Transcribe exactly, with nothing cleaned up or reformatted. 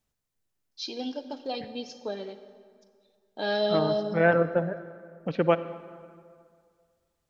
श्रीलंका का फ्लैग भी स्क्वायर है। हाँ, अ, स्क्वायर होता है। उसके पास